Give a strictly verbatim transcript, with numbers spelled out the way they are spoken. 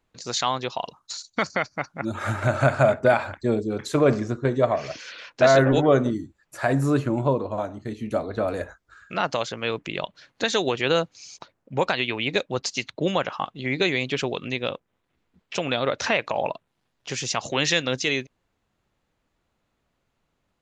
几次伤就好了。对啊，就就吃过几次亏就好了。但是如果你财资雄厚的话，你可以去找个教练。那倒是没有必要。但是我觉得，我感觉有一个我自己估摸着哈，有一个原因就是我的那个重量有点太高了，就是想浑身能借力。